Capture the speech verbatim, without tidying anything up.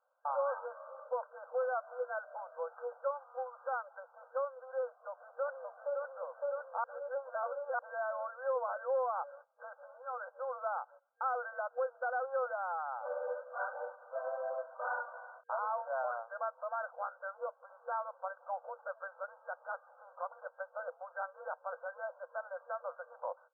Los equipos que juegan bien al fútbol, que son pulsantes, que son directos, que son intensos. Ayer la vida la volvió Balboa, definió de zurda, abre la cuenta la Viola. Ahora se va a tomar Juan de Dios Pintado para el conjunto de pensionistas, casi cinco mil defensores puyangueras parcialidades que están lanzando su equipo.